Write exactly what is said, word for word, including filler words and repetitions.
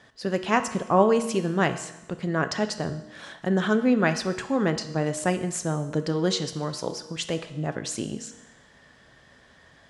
So the cats could always see the mice, but could not touch them, and the hungry mice were tormented by the sight and smell of the delicious morsels which they could never seize.